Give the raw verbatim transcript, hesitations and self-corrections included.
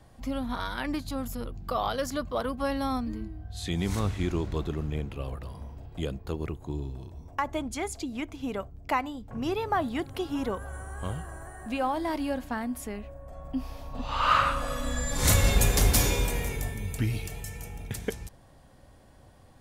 తిను హ్యాండ్ ఇచ్చాడు సార్. కాలేజ్లో పరుగు పోయేలా ఉంది. సినిమా హీరో బదులు నేను రావడం ఎంతవరకు? అతను జస్ట్ యూత్ హీరో, కానీ మీరే మా యూత్ కి hero. We all are your fans sir. B